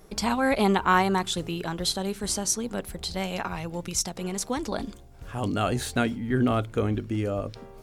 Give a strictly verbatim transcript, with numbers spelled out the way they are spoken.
Tower, and I am actually the understudy for Cecily, but for today I will be stepping in as Gwendolyn. How nice. Now, you're not going to be a